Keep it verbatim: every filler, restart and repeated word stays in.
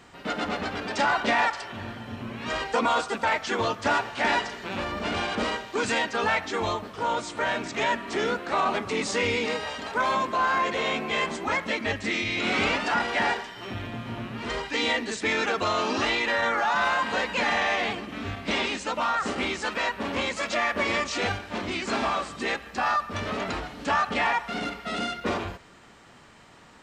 Top Cat, the most effectual Top Cat, whose intellectual close friends get to call him T C, providing it's with dignity. Top Cat, the indisputable leader of the gang. He's the boss, he's a bit, he's a championship, he's the most tip-top Top Cat.